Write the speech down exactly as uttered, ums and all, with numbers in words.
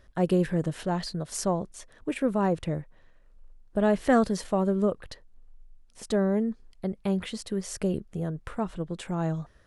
I gave her the flagon of salts, which revived her, but I felt as father looked, stern and anxious to escape the unprofitable trial.